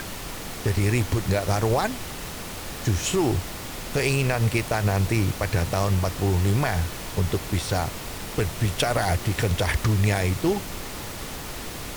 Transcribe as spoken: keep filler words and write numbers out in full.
Jadi ribut nggak karuan. Justru keinginan kita nanti pada tahun empat puluh lima untuk bisa berbicara di kancah dunia itu